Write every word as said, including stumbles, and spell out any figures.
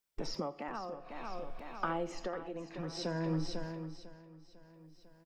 the smoke out, I start getting concerned.